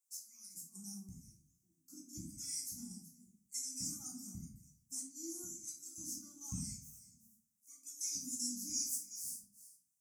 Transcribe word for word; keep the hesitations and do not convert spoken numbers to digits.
Christ without him. Could you imagine in America that you would lose your life for believing in Jesus?